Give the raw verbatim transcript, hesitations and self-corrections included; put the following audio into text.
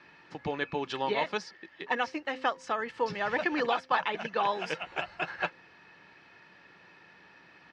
Football Netball Geelong yeah. office. And I think they felt sorry for me. I reckon we lost by eighty goals.